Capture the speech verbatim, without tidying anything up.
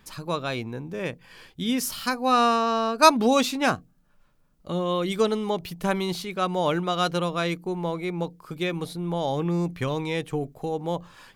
사과가 있는데 이 사과가 무엇이냐? 어 이거는 뭐 비타민 C가 뭐 얼마가 들어가 있고 뭐기 뭐 그게 무슨 뭐 어느 병에 좋고 뭐